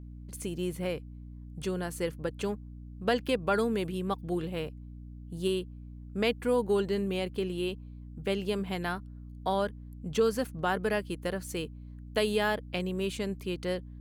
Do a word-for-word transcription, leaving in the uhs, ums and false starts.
Series है जो न सिर्फ बच्चों बल्कि बड़ों में भी मकबूल है। ये मेट्रो गोल्डन मेयर के लिए विलियम हैना और जोसेफ बारबरा की तरफ से तैयार एनिमेशन थिएटर